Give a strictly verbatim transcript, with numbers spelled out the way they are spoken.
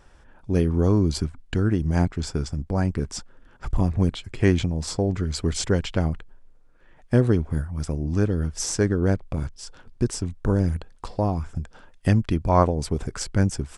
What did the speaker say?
lay rows of dirty mattresses and blankets, upon which occasional soldiers were stretched out. Everywhere was a litter of cigarette butts, bits of bread, cloth, and empty bottles with expensive